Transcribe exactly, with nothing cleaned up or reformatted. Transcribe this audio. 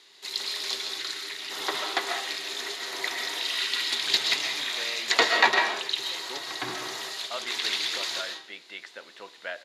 Obviously you've got those big dicks that we talked about